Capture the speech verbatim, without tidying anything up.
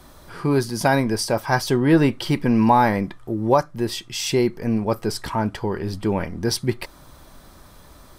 who is designing this stuff has to really keep in mind what this shape and what this contour is doing. This becomes